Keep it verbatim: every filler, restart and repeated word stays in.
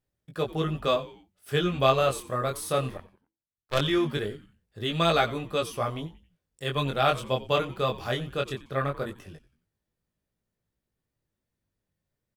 କପୁରଙ୍କ ଫିଲ୍ମୱାଲାସ୍ ପ୍ରଡକ୍ସନ୍‌ର 'କଲିୟୁଗ୍'ରେ ରୀମା ଲାଗୂଙ୍କ ସ୍ୱାମୀ ଏବଂ ରାଜ ବବ୍ବରଙ୍କ ଭାଇଙ୍କ ଚିତ୍ରଣ କରିଥିଲେ ।